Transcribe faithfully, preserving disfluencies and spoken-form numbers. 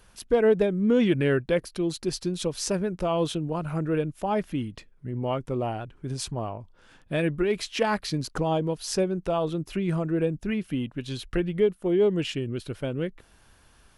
It's better than millionaire Dexter's distance of seven thousand one hundred five feet, remarked the lad with a smile. And it breaks Jackson's climb of seven thousand three hundred three feet, which is pretty good for your machine, Mister Fenwick.